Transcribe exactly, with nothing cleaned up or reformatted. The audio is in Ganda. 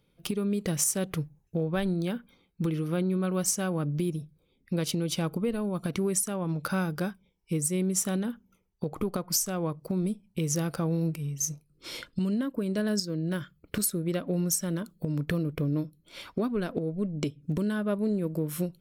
kilomita ssatu oba nnya buli luvannyuma lwa ssaawa bbiri, nga kino kyakubeerawo wakati w'essaawa mukaaga ez'emisana okutuuka ku ssaawa kkumi ez'akawungeezi. Mu nnaku endala zonna tusuubira omusana omutonotono, wabula obudde bunaaba bunnyogovu